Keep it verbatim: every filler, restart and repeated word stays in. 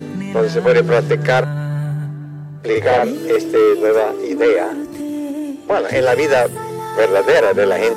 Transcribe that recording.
donde se puede practicar, aplicar esta nueva idea, bueno, en la vida verdadera de la gente.